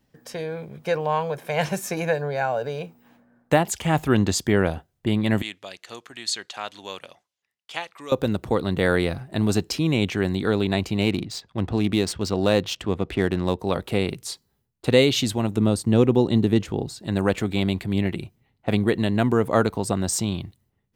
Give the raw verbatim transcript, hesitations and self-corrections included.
to get along with fantasy than reality. That's Catherine Despira being interviewed by co-producer Todd Luoto. Kat grew up in the Portland area and was a teenager in the early nineteen eighties when Polybius was alleged to have appeared in local arcades. Today, she's one of the most notable individuals in the retro gaming community, having written a number of articles on the scene.